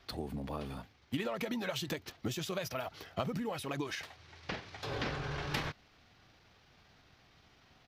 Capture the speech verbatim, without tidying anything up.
Trouve, mon brave. Il est dans la cabine de l'architecte, Monsieur Sauvestre, là. Un peu plus loin, sur la gauche.